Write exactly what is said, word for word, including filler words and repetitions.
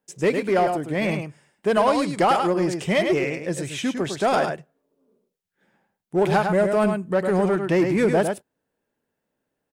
they could be off their game. Then all you've got really is Candier as a super stud. World Half Marathon record holder debut. That's